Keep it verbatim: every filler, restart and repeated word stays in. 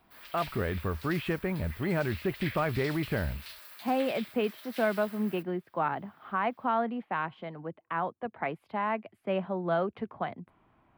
Upgrade for free shipping and three hundred sixty-five day returns. Hey, it's Paige DeSorbo from Giggly Squad. High quality fashion without the price tag. Say hello to Quince.